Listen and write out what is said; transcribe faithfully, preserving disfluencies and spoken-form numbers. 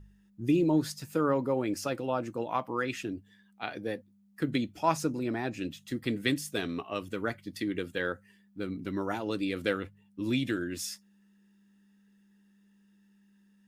the most thoroughgoing psychological operation uh, that could be possibly imagined to convince them of the rectitude of their, the, the morality of their leaders.